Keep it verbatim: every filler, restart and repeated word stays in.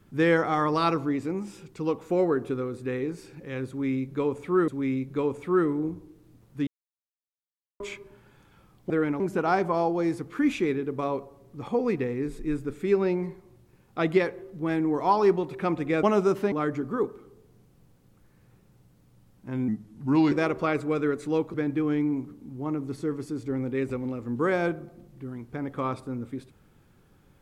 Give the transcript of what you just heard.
There are a lot of reasons to look forward to those days as we go through as we go through the approach. There are things that I've always appreciated about the holy days is the feeling I get when we're all able to come together. One of the things, larger group. And really that applies whether it's local. Been doing one of the services during the days of unleavened bread, during Pentecost and the Feast.